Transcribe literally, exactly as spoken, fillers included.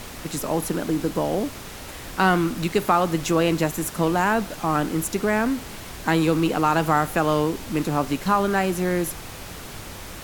which is ultimately the goal. Um, you can follow the Joy and Justice Collab on Instagram, and you'll meet a lot of our fellow mental health decolonizers.